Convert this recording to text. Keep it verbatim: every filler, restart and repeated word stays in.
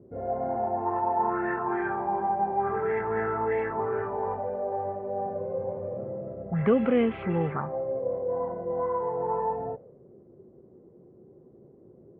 Доброе слово.